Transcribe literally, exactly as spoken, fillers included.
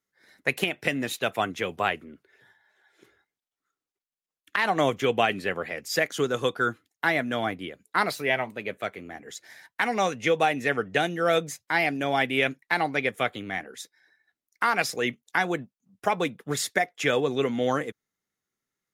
They can't pin this stuff on Joe Biden. I don't know if Joe Biden's ever had sex with a hooker. I have no idea. Honestly, I don't think it fucking matters. I don't know that Joe Biden's ever done drugs. I have no idea. I don't think it fucking matters. Honestly, I would probably respect Joe a little more if